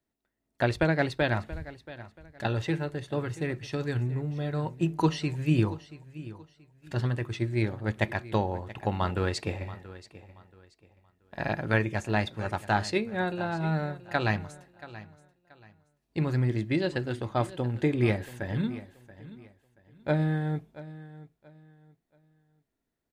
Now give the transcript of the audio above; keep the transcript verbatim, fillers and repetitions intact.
Καλησπέρα, καλησπέρα. καλησπέρα, καλησπέρα. Καλώς ήρθατε στο Oversteer επεισόδιο νούμερο είκοσι δύο. Φτάσαμε τα είκοσι δύο, το εκατό του Commando S και Vertical Slice που θα τα φτάσει, αλλά καλά είμαστε. Είμαι ο Δημήτρης Μπίζας, εδώ στο halftone τελεία εφ εμ.